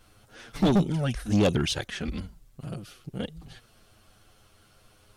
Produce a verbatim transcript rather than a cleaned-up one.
Well, like the other section of... Right?